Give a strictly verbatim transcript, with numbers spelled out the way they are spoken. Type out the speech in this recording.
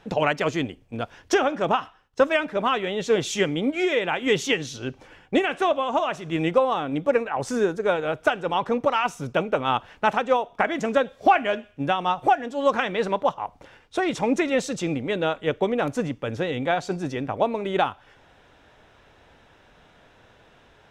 头来教训你，你知道这很可怕，这非常可怕的原因是选民越来越现实。你那做不好啊，是你讲啊，你不能老是这个呃站着茅坑不拉屎等等啊，那他就改变成真，换人，你知道吗？换人做做看也没什么不好。所以从这件事情里面呢，也国民党自己本身也应该要深自检讨。我问你啦。